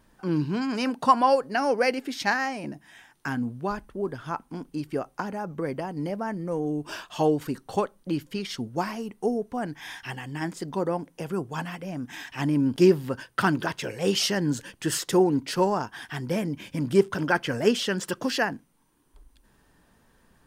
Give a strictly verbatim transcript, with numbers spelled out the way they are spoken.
Mm-hmm. Him come out now, ready for shine. And what would happen if your other brother never know how to cut the fish wide open? And a Nancy go down every one of them and him give congratulations to Stone Thrower and then him give congratulations to Cushion.